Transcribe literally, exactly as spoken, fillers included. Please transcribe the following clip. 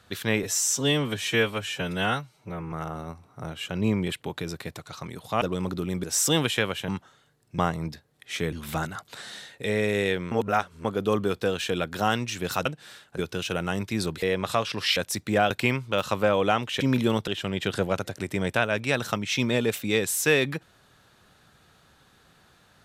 לפני עשרים ושבע שנה, גם השנים יש פה כאיזה קטע ככה מיוחד, אלוהים הגדולים ב-עשרים ושבע שנים, מיינד של נירוונה. מובלה הגדול ביותר של הגראנג' ואחד היותר של הניינטיז, מחר שלושה ציפייה ערכים ברחבי העולם, כשמיליונות ראשונית של חברת התקליטים הייתה להגיע ל-חמישים אלף יהיה הישג,